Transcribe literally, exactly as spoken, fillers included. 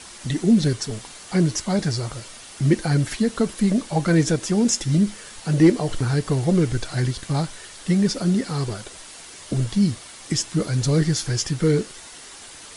Die Umsetzung, eine zweite Sache, mit einem vierköpfigen Organisationsteam, an dem auch eine Heike Rommel beteiligt war, ging es an die Arbeit. Und die ist für ein solches Festival